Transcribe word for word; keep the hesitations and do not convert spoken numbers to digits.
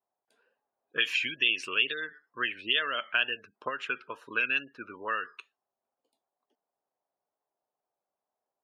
A few days later, Rivera added the portrait of Lenin to the work.